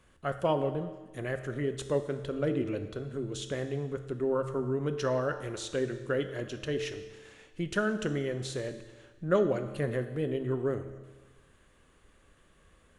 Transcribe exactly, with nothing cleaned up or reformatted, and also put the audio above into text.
I followed him, and after he had spoken to Lady Linton, who was standing with the door of her room ajar in a state of great agitation, he turned to me and said, "No one can have been in your room."